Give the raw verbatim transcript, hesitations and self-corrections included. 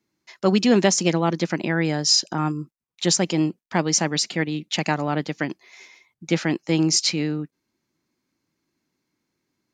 But we do investigate a lot of different areas. Um, just like in probably cybersecurity, check out a lot of different different things to